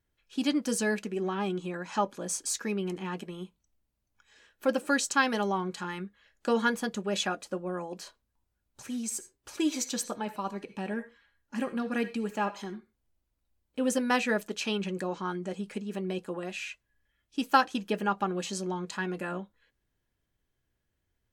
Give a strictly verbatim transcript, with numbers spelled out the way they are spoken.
He didn't deserve to be lying here, helpless, screaming in agony. For the first time in a long time, Gohan sent a wish out to the world. Please, please just let my father get better. I don't know what I'd do without him. It was a measure of the change in Gohan that he could even make a wish. He thought he'd given up on wishes a long time ago.